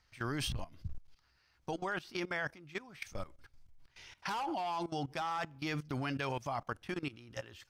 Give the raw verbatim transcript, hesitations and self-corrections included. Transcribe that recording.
Jerusalem. But where's the American Jewish vote? How long will God give the window of opportunity that is